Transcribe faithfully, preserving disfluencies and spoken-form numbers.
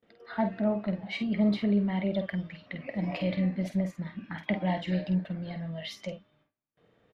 Heartbroken, she eventually married a convicted and caring businessman after graduating from university.